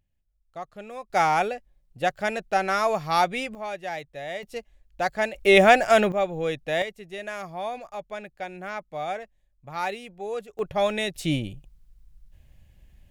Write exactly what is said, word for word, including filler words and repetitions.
कखनो काल जखन तनाव हावी भऽ जाइत अछि तखन एहन अनुभव होइत अछि जेना हम अपन कन्हा पर भारी बोझ उठौने छी।